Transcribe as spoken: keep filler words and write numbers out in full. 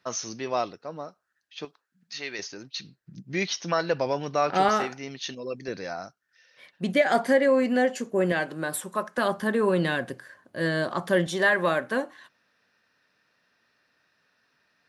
Ansız bir varlık ama çok şey besliyorum. Çı büyük ihtimalle babamı daha çok A! sevdiğim için olabilir ya. Bir de Atari oyunları çok oynardım ben. Sokakta Atari oynardık. Eee, Atariciler vardı.